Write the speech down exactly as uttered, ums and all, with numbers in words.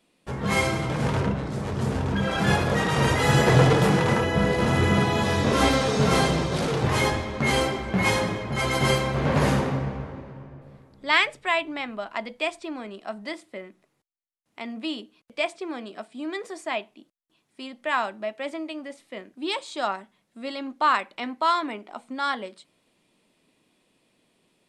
Lions Pride members are the testimony of this film, and we, the testimony of human society, feel proud by presenting this film. We are sure will impart empowerment of knowledge